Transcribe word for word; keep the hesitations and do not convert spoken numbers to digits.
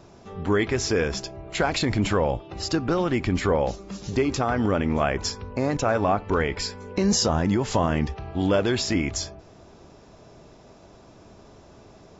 brake assist, traction control, stability control, daytime running lights, anti-lock brakes. Inside you'll find leather seats,